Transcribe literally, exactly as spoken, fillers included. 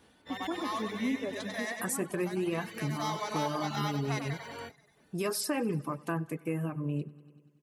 Hace tres días que no puedo dormir. Yo sé lo importante que es dormir.